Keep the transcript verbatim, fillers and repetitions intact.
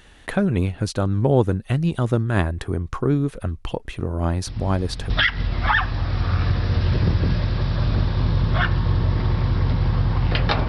Kony has done more than any other man to improve and popularise wireless telephony.